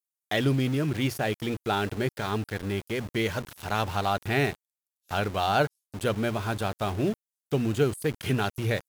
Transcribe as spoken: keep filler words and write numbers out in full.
Aluminium ری cycling plant میں کام کرنے کے بے حد خراب حالات ہیں۔ ہر بار جب میں وہاں جاتا ہوں تو مجھے اس سے گھن آتی ہے۔